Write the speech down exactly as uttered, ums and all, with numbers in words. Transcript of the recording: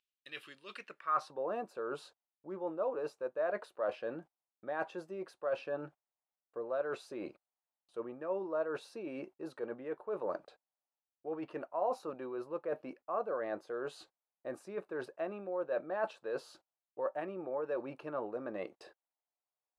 And if we look at the possible answers, we will notice that that expression matches the expression for letter C. So we know letter C is going to be equivalent. What we can also do is look at the other answers and see if there's any more that match this or any more that we can eliminate.